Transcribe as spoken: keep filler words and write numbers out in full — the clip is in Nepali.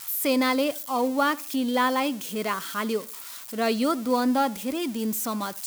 सेनाले औवा किल्लालाई घेरा हाल्यो र यो द्वन्द्व धेरै दिनसम्म